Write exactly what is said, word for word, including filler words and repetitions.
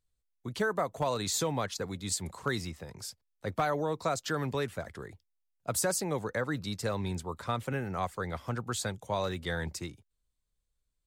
We care about quality so much that we do some crazy things, like buy a world-class German blade factory. Obsessing over every detail means we're confident in offering a one hundred percent quality guarantee.